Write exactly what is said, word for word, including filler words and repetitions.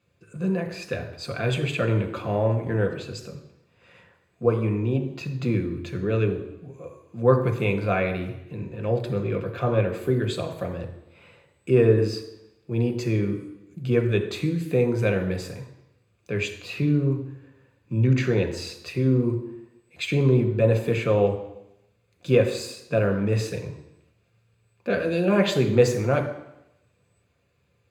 The next step, so as you're starting to calm your nervous system, what you need to do to really work with the anxiety and, and ultimately overcome it or free yourself from it is we need to give the two things that are missing. There's two nutrients, two extremely beneficial gifts that are missing. They're, they're not actually missing. They're not